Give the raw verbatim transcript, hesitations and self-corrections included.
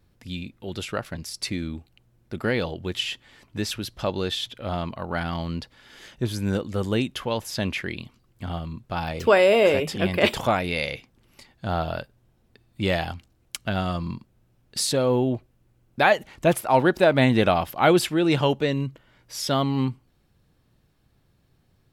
the oldest reference to the Grail, which this was published um, around, it was in the, the late twelfth century um, by Chrétien okay. de Troyes. Uh, yeah. Um, so that that's I'll rip that Band-Aid off. I was really hoping some